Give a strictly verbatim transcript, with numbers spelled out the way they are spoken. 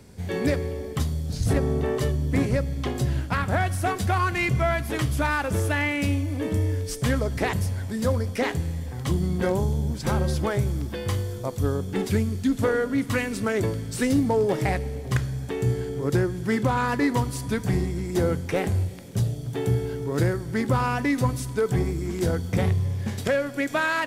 Nip, sip, be hip. I've heard some corny birds who try to sing. Still a cat's the only cat who knows how to swing. A purr between two furry friends may seem old hat, but everybody wants to be a cat. But everybody wants to be a cat. Everybody